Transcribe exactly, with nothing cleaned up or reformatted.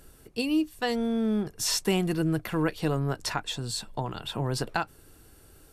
Anything standard in the curriculum that touches on it, or is it up